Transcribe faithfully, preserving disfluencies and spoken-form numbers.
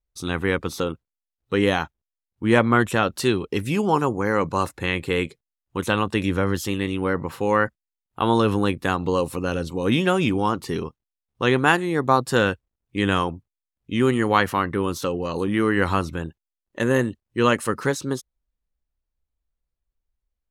in every episode. But yeah, we have merch out too. If you want to wear a Buff Pancake, which I don't think you've ever seen anywhere before, I'm going to leave a link down below for that as well. You know you want to. Like, imagine you're about to, you know, you and your wife aren't doing so well, or you or your husband, and then you're like, for Christmas,